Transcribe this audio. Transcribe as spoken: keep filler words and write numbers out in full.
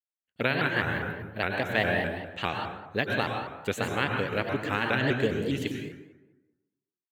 ร้านอาหารร้านกาแฟผับและคลับจะสามารถเปิดรับลูกค้าได้ไม่เกินยี่สิบ